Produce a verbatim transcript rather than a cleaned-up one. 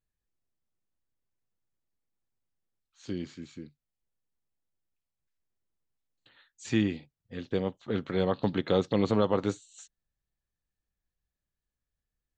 Sí, sí, sí. Sí, el tema, el problema complicado es con los hombres, aparte es,